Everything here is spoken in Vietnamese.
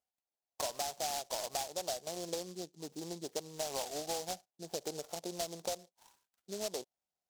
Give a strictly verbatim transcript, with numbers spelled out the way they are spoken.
có ba pha có ba internet nó lên lên thì mình chỉ cần gõ Google thôi, mình phải tìm được thông tin nào mình cần. Nhưng mà để